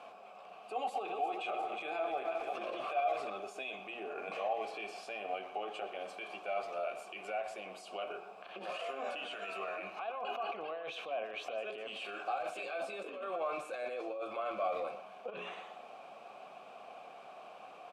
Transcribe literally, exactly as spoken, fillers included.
It's almost like Boychuk. You should have like fifty thousand of the same beer, and it always tastes the same. Like Boychuk, and it's fifty thousand of that exact same sweater, shirt, t-shirt he's wearing. I don't fucking wear sweaters. That you. T-shirt. I've seen I've seen a sweater once, and it was mind-boggling.